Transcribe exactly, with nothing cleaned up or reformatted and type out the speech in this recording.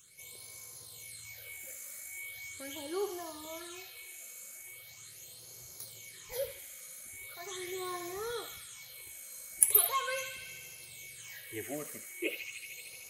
ขอถ่ายรูปหน่อยขอถ่ายหน่อยนะถ่ายได้ไหมอย่าพูด